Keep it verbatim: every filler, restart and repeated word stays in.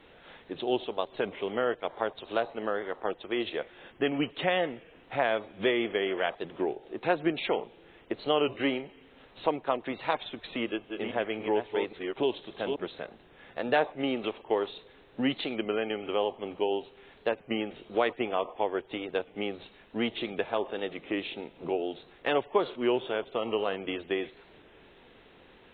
It's also about Central America, parts of Latin America, parts of Asia. Then we can have very, very rapid growth. It has been shown. It's not a dream. Some countries have succeeded in having growth rates close to ten percent. And that means, of course, reaching the Millennium Development Goals. That means wiping out poverty. That means reaching the health and education goals. And of course, we also have to underline these days